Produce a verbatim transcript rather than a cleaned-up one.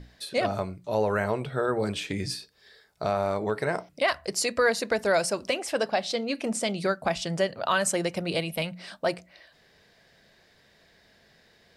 yeah. um, all around her when she's uh, working out. Yeah, it's super, super thorough. So thanks for the question. You can send your questions, and honestly, they can be anything. Like,